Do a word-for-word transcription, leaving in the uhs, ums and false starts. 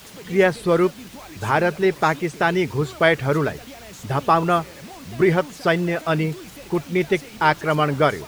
क्रियास्वरूप भारतले पाकिस्तानी घुसपैठहरूलाई धपाउन बृहत् सैन्य अनि कूटनीतिक आक्रमण गर्यो।